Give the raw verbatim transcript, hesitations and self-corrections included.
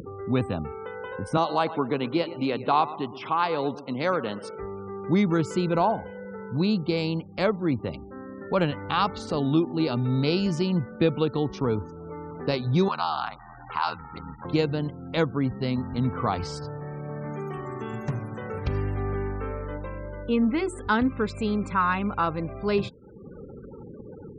with him. It's not like we're going to get the adopted child's inheritance. We receive it all. We gain everything. What an absolutely amazing biblical truth that you and I have been given everything in Christ. In this unforeseen time of inflation,